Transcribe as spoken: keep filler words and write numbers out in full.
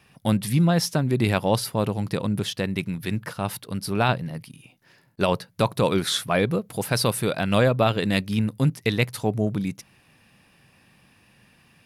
Und wie meistern wir die Herausforderung der unbeständigen Windkraft und Solarenergie? Laut Doktor Ulf Schwalbe, Professor für Erneuerbare Energien und Elektromobilität,